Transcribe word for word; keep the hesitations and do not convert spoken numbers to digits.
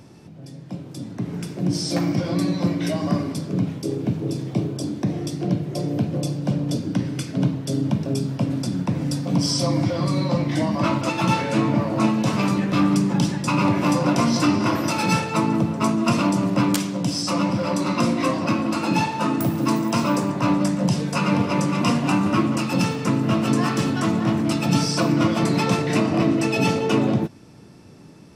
Something coming. Something coming.